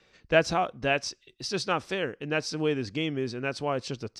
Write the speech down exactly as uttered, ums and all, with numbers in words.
That's how, that's, it's just not fair. And that's the way this game is. And that's why it's just a,